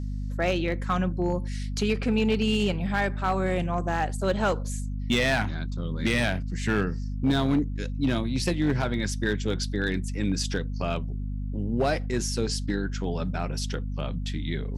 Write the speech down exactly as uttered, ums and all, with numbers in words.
right? You're accountable to your community and your higher power and all that. So it helps. Yeah. Yeah, totally. Yeah, for sure. Now, when, you know, you said you were having a spiritual experience in the strip club. What is so spiritual about a strip club to you?